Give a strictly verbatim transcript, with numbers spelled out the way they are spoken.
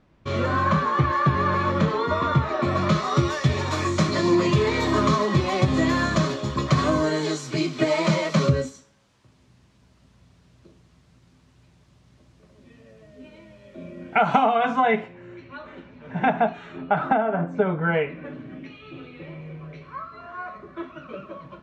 Oh, it's like, oh, that's so great.